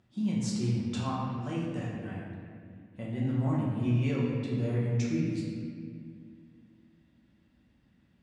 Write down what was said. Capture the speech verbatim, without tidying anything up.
He and Stephen talked late that night, and in the morning he yielded to their entreaties.